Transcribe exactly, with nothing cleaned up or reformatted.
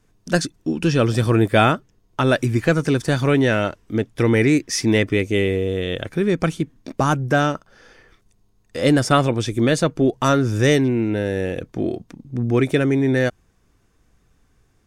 Εντάξει, ούτως ή άλλως διαχρονικά, αλλά ειδικά τα τελευταία χρόνια με τρομερή συνέπεια και ακρίβεια υπάρχει πάντα ένας άνθρωπος εκεί μέσα που αν δεν. που, που μπορεί και να μην είναι